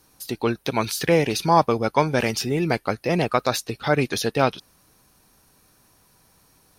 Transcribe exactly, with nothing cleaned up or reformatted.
demonstreeris maapõuekonverentsil ilmekalt Ene Kadastik haridus- ja teadus-